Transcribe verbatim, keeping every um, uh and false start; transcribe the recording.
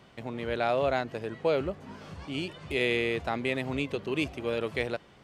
Es un nivelador antes del pueblo y eh, también es un hito turístico de lo que es la